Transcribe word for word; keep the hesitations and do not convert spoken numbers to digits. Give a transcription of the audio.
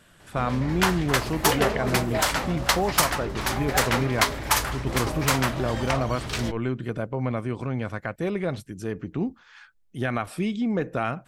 Θα μείνει ο Σότο για κανονιστεί πόσα αυτά είκοσι δύο εκατομμύρια που του χρωστούσαν οι Blaugrana βάσει του συμβολίου του για τα επόμενα δύο χρόνια θα κατέληγαν στη τσέπη του για να φύγει μετά